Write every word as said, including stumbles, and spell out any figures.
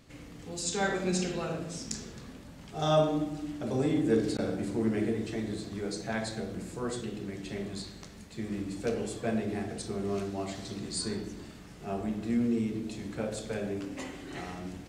We'll start with Mister Blevins. Um, I believe that uh, before we make any changes to the U S tax code, we first need to make changes to the federal spending habits going on in Washington, D C Uh, we do need to cut spending um,